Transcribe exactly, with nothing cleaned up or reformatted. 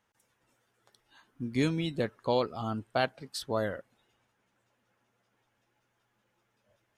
Give me that call on Patrick's wire.